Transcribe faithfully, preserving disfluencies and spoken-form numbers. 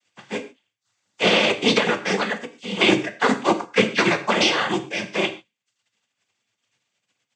Y ya no tengo la flexibilidad tampoco que yo me ponía antes de